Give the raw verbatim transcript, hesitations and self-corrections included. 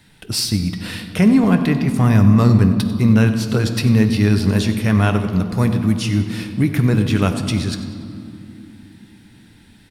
a seed. Can you identify a moment in those, those teenage years and as you came out of it and the point at which you recommitted your life to Jesus